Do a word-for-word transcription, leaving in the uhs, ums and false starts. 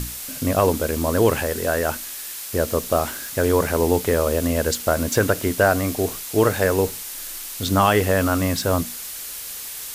niin alun perin mä olin urheilija ja, ja tota, kävin urheilulukioon ja niin edespäin. Et sen takia tämä niinku urheilu aiheena, niin se on